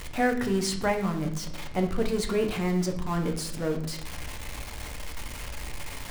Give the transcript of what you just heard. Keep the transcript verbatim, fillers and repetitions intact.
Heracles sprang on it and put his great hands upon its throat.